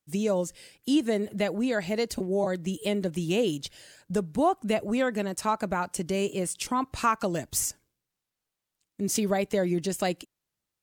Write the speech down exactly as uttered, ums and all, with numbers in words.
reveals even that we are headed toward the end of the age. The book that we are going to talk about today is Trumpocalypse. And see right there, you're just like,